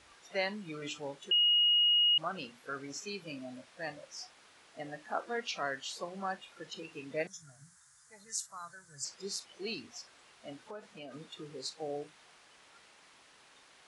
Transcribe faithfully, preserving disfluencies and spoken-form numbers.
than usual to money for receiving an apprentice, and the cutler charged so much for taking Benjamin that his father was displeased and put him to his old